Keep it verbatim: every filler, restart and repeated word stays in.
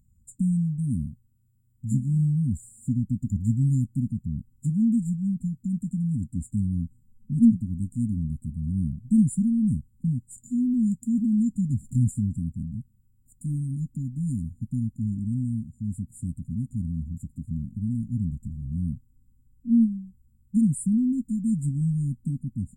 スタンで自分の仕事とか自分がやってることを自分で自分を客観的に見るっていう視点を見ることができるんだけども、でもそれはね、この地球の役の中で俯瞰してみてみたいな。地球の中で働くいろんな法則性とかね、体の法則的にいろんなあるんだけども、うん、でもその中で自分がやってることを俯